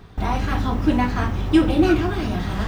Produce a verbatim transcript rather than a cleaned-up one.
ได้ค่ะขอบคุณนะคะอยู่ได้นานเท่าไหร่อะคะ